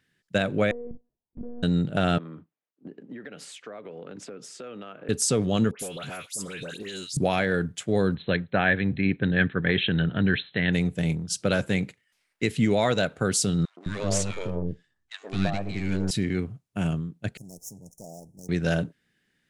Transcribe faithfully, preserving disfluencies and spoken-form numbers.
that way, and um, you're going to struggle. And so it's so not, it's so wonderful to have somebody that is wired towards like diving deep into information and understanding things. But I think if you are that person, also inviting you into um, a connection with God, maybe that